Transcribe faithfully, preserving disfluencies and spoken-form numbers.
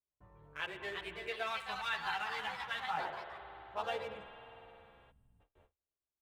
আর এদিকে যাওয়ার সময় যারা এই রাস্তায় পায় সবাই